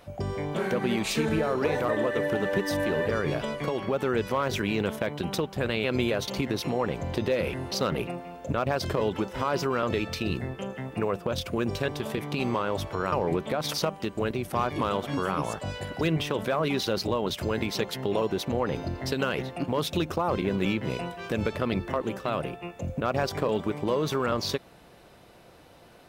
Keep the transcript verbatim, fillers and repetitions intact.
W C B R radar weather for the Pittsfield area. Cold weather advisory in effect until ten A M E S T this morning. Today, sunny. Not as cold with highs around eighteen. Northwest wind ten to fifteen miles per hour with gusts up to twenty-five miles per hour. Wind chill values as low as twenty-six below this morning. Tonight, mostly cloudy in the evening, then becoming partly cloudy. Not as cold with lows around six.